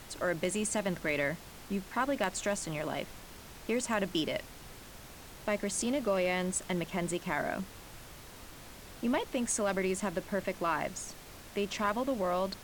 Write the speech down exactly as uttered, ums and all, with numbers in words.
or a busy seventh grader, you've probably got stress in your life. Here's How to Beat It. By Christina Goyens and Mackenzie Caro. You might think celebrities have the perfect lives. They travel the world,